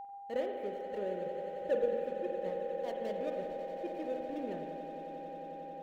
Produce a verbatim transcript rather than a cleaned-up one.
Раньше строили, чтобы все пышно от надежды питьевых племен.